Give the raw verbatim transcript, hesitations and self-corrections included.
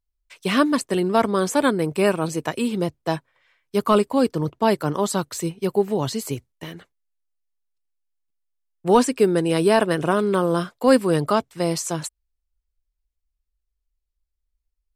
Ja hämmästelin varmaan sadannen kerran sitä ihmettä, joka oli koitunut paikan osaksi joku vuosi sitten. Vuosikymmeniä järven rannalla, koivujen katveessa,